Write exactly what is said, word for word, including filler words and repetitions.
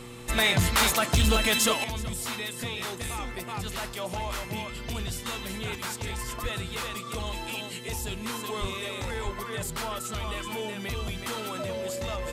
Man, just like you look at your arm, you see that zero popping, just like your heartbeat when it's loving here these streets. Better yet, we gon' eat. It's a new world, that real with that squad train, that movement we doing, and it's loving.